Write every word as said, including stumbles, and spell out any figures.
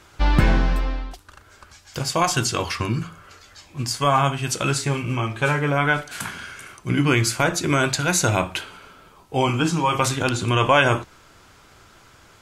Das war's jetzt auch schon. Und zwar habe ich jetzt alles hier unten mal im Keller gelagert. Und übrigens, falls ihr mal Interesse habt und wissen wollt, was ich alles immer dabei habe,